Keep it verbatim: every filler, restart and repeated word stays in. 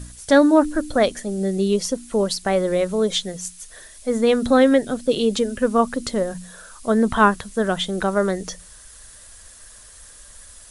Still more perplexing than the use of force by the revolutionists is the employment of the agent provocateur on the part of the Russian government.